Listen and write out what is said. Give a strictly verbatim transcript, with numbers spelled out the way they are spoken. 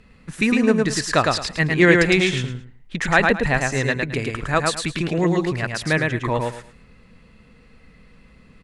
Feeling of disgust and irritation, he tried to pass in at the gate without speaking or looking at Smerdjakov.